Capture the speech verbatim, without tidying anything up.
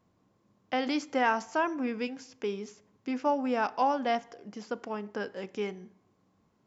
at least there are some breathing space before we are all left disappointed again